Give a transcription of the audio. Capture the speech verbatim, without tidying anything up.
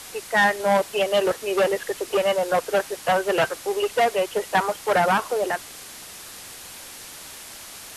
no tiene los niveles que se tienen en otros estados de la República. De hecho, estamos por abajo de la